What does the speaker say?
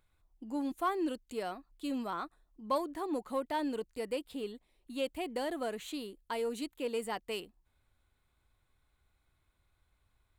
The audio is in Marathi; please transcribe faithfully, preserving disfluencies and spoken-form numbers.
गुंफा नृत्य किंवा बौद्ध मुखवटा नृत्य देखील येथे दरवर्षी आयोजित केले जाते.